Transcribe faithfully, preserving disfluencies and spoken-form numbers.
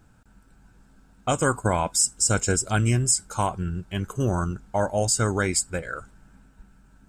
Other crops such as onions, cotton, and corn are also raised there.